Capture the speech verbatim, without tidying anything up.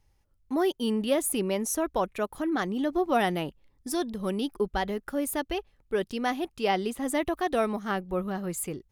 মই ইণ্ডিয়া চিমেণ্টছৰ পত্ৰখন মানি ল'ব পৰা নাই য'ত ধোনীক উপাধ্যক্ষ হিচাপে প্ৰতি মাহে তিয়াল্লিছ হাজাৰ টকা দৰমহা আগবঢ়োৱা হৈছিল।